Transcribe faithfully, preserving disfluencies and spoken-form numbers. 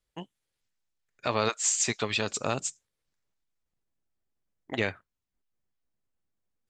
Aber das zählt, glaube ich, als Arzt. Ja,